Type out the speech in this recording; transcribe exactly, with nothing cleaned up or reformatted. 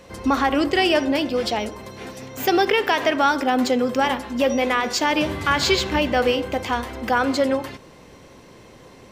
મહારુદ્ર યજ્ઞ યોજાયો. સમગ્ર કાતરવા ગ્રામજનો દ્વારા યજ્ઞના આચાર્ય આશીષભાઈ દવે તથા ગામજનો